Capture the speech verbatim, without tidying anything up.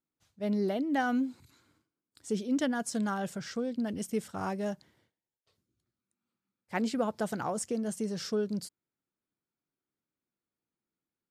wenn Länder sich international verschulden, dann ist die Frage, kann ich überhaupt davon ausgehen, dass diese Schulden